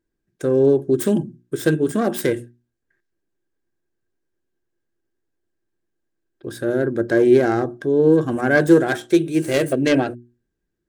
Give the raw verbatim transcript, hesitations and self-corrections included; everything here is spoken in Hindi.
तो पूछूं, क्वेश्चन पूछूं आपसे। तो सर बताइए आप, हमारा जो राष्ट्रीय गीत है वंदे मातरम,